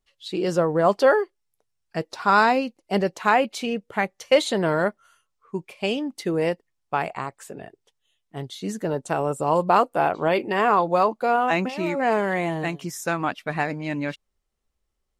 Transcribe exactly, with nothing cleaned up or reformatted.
She is a realtor, a Tai and a Tai Chi practitioner who came to it by accident. And she's going to tell us all about that right now. Welcome, Thank you. Marian. Thank you so much for having me on your show.